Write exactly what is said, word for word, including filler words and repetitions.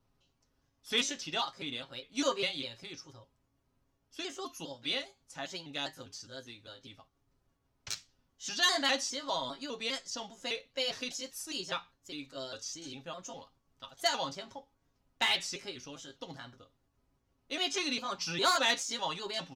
随时提掉可以连回，右边也可以出头，所以说左边才是应该走棋的这个地方。实战白棋往右边上不飞，被黑棋刺一下，这个棋已经非常重了啊！再往前碰，白棋可以说是动弹不得，因为这个地方只要白棋往右边补